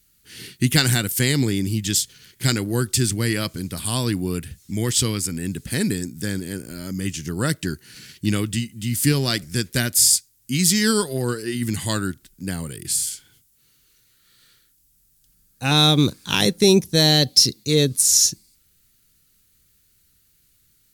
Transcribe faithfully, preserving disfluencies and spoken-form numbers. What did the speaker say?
he kind of had a family, and he just kind of worked his way up into Hollywood more so as an independent than a major director. You know, do, do you feel like that that's easier or even harder nowadays? Um, I think that it's